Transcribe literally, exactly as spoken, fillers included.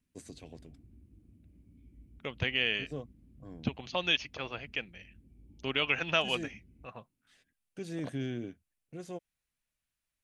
없었어 적어도. 그럼 되게 그래서 어 조금 선을 지켜서 했겠네. 노력을 했나 그지 보네. 어. 그지 그 그래서